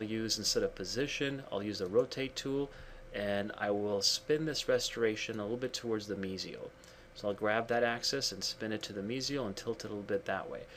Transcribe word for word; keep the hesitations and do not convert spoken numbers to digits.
use instead of position, I'll use the rotate tool, and I will spin this restoration a little bit towards the mesial. So I'll grab that axis and spin it to the mesial and tilt it a little bit that way.